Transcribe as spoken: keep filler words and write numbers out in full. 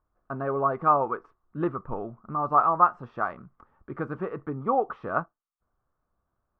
and they were like, oh, it's Liverpool. And I was like, oh, that's a shame. Because if it had been Yorkshire,